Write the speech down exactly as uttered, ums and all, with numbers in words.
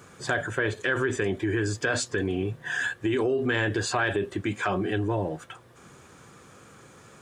sacrificed everything to his destiny, the old man decided to become involved.